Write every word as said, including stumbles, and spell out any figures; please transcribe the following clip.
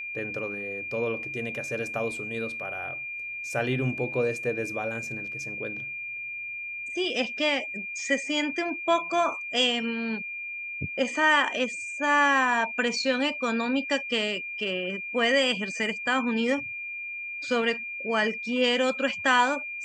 dentro de todo lo que tiene que hacer Estados Unidos para salir un poco de este desbalance en el que se encuentra. Sí, es que se siente un poco em, esa, esa presión económica que, que puede ejercer Estados Unidos sobre cualquier otro estado